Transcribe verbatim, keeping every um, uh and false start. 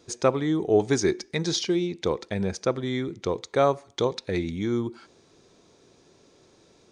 N S W or visit industry dot n s w dot gov dot a u.